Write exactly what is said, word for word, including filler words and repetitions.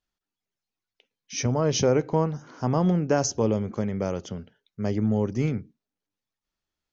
شما اشاره کن هممون دست بالا میکنیم براتون، مگه مردیم؟